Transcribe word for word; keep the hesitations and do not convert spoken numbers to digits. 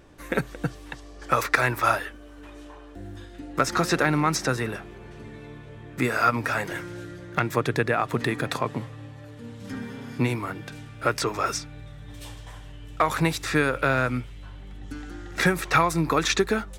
Auf keinen Fall. Was kostet eine Monsterseele? Wir haben keine, antwortete der Apotheker trocken. Niemand hat sowas. Auch nicht für, ähm, fünftausend Goldstücke?